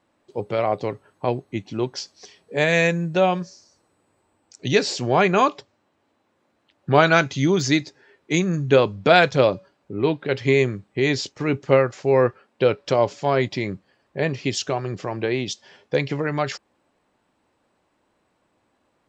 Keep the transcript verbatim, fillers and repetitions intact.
operator, how it looks. And um, yes, why not? Why not use it in the battle? Look at him. He's prepared for the tough fighting. And he's coming from the east. Thank you very much.